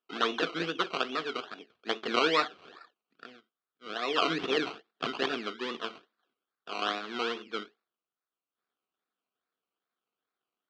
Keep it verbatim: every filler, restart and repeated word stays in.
لو جت نزل بس على دماغي ده حاجة، لكن هو هو قام شايلها قام شايلها من الجون أصلا. هما واخدين